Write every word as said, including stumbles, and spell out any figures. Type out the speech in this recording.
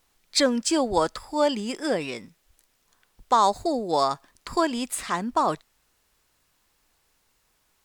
拯救我脱离恶人，保护我脱离残暴。